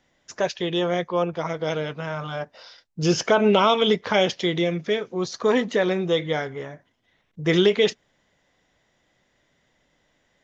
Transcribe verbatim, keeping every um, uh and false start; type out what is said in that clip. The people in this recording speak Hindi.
इसका स्टेडियम है, कौन कहाँ का रहने वाला है। जिसका नाम लिखा है स्टेडियम पे उसको ही चैलेंज दे के आ गया है। दिल्ली के